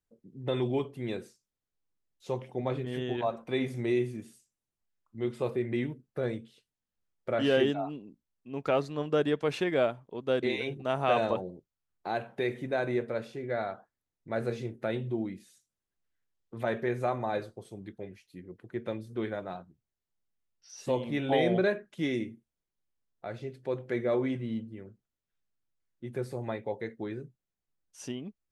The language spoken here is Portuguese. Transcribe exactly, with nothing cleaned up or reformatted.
dando gotinhas. Só que como a gente ficou Me... lá três meses, meio que só tem meio tanque pra E aí, chegar. n- no caso, não daria pra chegar. Ou daria, na rapa. Então, até que daria pra chegar, mas a gente tá em dois. Vai pesar mais o consumo de combustível, porque estamos em dois na nave. Só Sim, que bom. lembra que a gente pode pegar o Iridium e transformar em qualquer coisa. Sim.